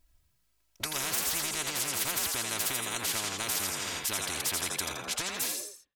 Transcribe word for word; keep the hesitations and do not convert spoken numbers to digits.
Du hast dir wieder diesen Fassbender-Film anschauen lassen, sagte ich zu Viktor. Stimmt's?